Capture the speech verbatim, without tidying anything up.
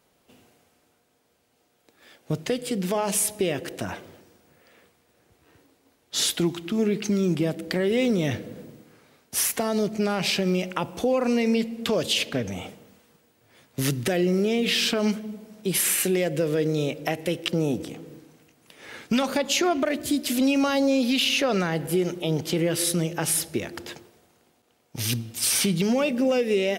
Вот эти два аспекта структуры книги Откровения станут нашими опорными точками в дальнейшем исследовании этой книги. Но хочу обратить внимание еще на один интересный аспект. В седьмой главе